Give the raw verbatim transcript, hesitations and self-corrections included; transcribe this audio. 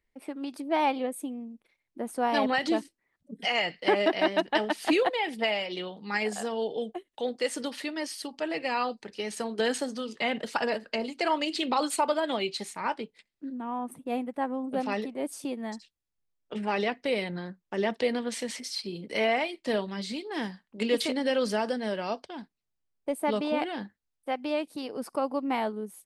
É filme de velho, assim, da sua Não é de. época. É, é, é, é- o filme é velho, mas o, o contexto do filme é super legal, porque são danças do. É, fa- é literalmente embalo de sábado à noite, sabe? Nossa, e ainda estavam usando Vale, China. vale a pena. Vale a pena você assistir. É, então, imagina. Você Guilhotina era usada na Europa? você sabia, Loucura? sabia que os cogumelos